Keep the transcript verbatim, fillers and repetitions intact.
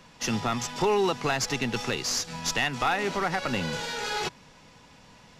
Pumps pull the plastic into place. Stand by for a happening.